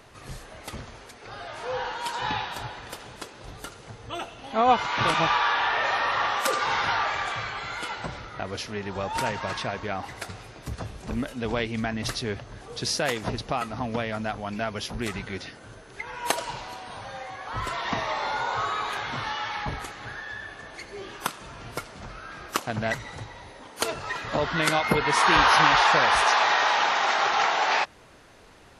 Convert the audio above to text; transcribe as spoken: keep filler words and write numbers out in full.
Oh, that was really well played by Chai Biao. The, the way he managed to to save his partner Hong Wei on that one, that was really good. And that opening up with the Steve smash first.